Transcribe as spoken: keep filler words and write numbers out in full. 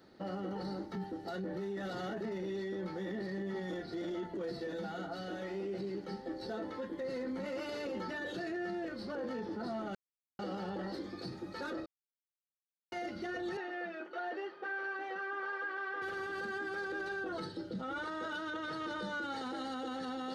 अंधियारे में दीप जलाए, तपते में जल बरसा, तपते जल बरसाया,